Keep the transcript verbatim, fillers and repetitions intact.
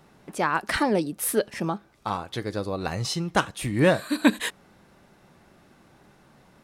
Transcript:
家看了一次，是吗？啊，这个叫做兰心大剧院。